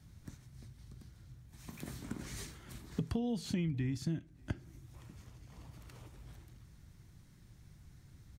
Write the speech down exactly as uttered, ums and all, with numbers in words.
The pulls seem decent.